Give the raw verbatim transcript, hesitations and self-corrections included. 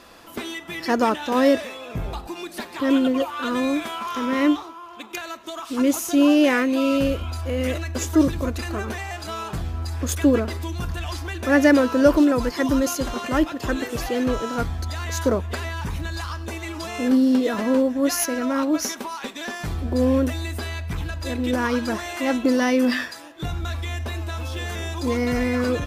خدوا على الطاير. كمل اهو تمام. ميسي يعني اسطورة كرة القدم، اسطورة. وانا زي ما قلت لكم لو بتحبوا ميسي اضغط لايك، بتحبوا كريستيانو اضغط اشتراك. واهو بص يا جماعة، بص جون يا ابن اللعيبة يا ابن اللعيبة.